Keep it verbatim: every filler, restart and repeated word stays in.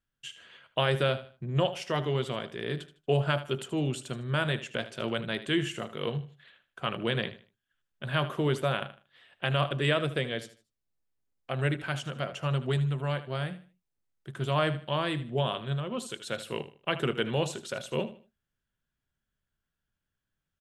either not struggle as I did or have the tools to manage better when they do struggle, kind of winning. And how cool is that? And I, the other thing is, I'm really passionate about trying to win the right way, because I, I won and I was successful. I could have been more successful.